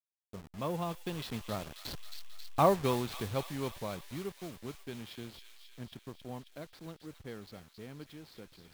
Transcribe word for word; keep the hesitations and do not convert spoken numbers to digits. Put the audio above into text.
from Mohawk Finishing Products. Our goal is to help you apply beautiful wood finishes and to perform excellent repairs on damages such as